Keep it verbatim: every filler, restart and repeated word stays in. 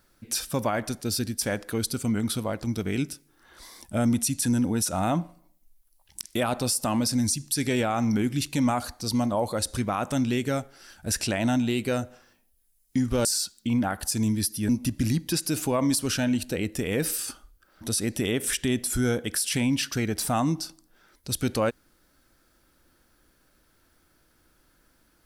verwaltet, also die zweitgrößte Vermögensverwaltung der Welt, äh, mit Sitz in den U S A. Er hat das damals in den siebziger Jahren möglich gemacht, dass man auch als Privatanleger, als Kleinanleger über in Aktien investieren. Die beliebteste Form ist wahrscheinlich der E T F. Das E T F steht für Exchange Traded Fund. Das bedeutet,